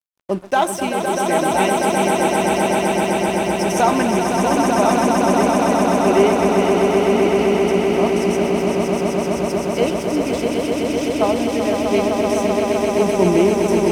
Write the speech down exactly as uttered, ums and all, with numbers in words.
Und das hier ist der zusammen mit echten Geschichten, spannende Erkenntnisse, informiert.